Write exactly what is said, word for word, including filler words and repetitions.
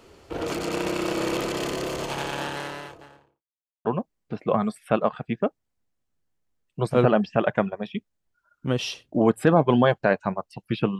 مكرونه تسلقها نص سلقه خفيفه، نص حلو. سلقه مش سلقه كامله، ماشي. ماشي. وتسيبها بالميه بتاعتها، ما تصفيش